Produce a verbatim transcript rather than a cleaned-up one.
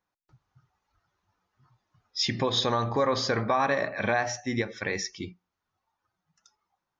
Si possono ancora osservare resti di affreschi.